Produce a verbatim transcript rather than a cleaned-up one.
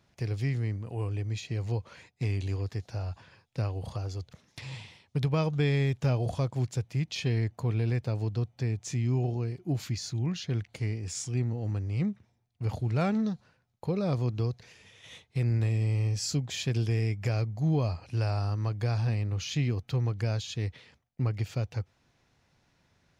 תל אביבים, או למי שיבוא אה, לראות את התערוכה הזאת. מדובר בתערוכה קבוצתית שכוללת עבודות ציור ופיסול של כ-עשרים אומנים, וכולן, כל העבודות, הן סוג של געגוע למגע האנושי, אותו מגע שמגפת